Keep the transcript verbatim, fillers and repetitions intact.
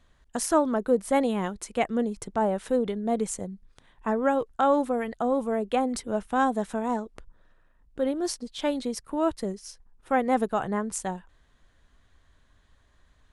I sold my goods anyhow to get money to buy her food and medicine. I wrote over and over again to her father for help, but he must have changed his quarters, for I never got an answer.